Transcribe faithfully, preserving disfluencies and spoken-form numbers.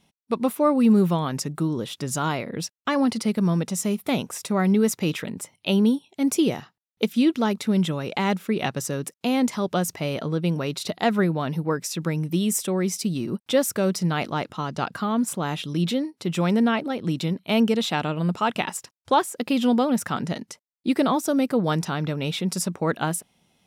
But before we move on to ghoulish desires, I want to take a moment to say thanks to our newest patrons, Amy and Tia. If you'd like to enjoy ad-free episodes and help us pay a living wage to everyone who works to bring these stories to you, just go to nightlightpod.com slash legion to join the Nightlight Legion and get a shout-out on the podcast, plus occasional bonus content. You can also make a one-time donation to support us